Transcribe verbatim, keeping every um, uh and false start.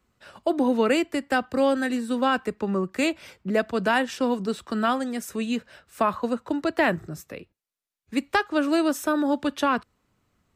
Обговорити та проаналізувати помилки для подальшого вдосконалення своїх фахових компетентностей. Відтак важливо з самого початку